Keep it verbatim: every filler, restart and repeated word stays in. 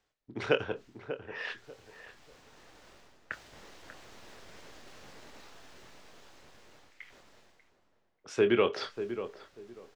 Sebirot. Sebirot. Sebirot.